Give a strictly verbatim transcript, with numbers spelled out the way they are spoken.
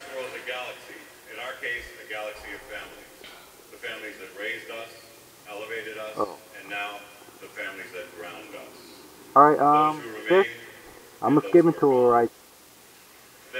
The world is a galaxy. In our case, a galaxy of families. The families that raised us, elevated us, oh. and now the families that ground us. Alright, um, this, I'm gonna skip into it right